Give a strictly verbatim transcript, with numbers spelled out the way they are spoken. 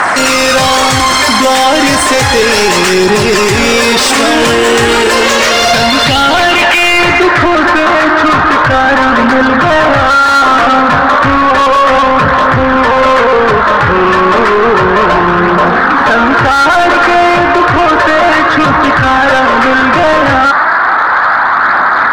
तेरा द्वार से तेरे संसार के दुखों से छुटकारा मिल गया। संसार के दुखों से छुटकारा मिल गया।